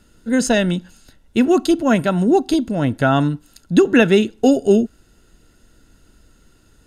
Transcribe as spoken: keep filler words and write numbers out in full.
Grâce à Ami. Et Wookie point com, Wookie point com, W O O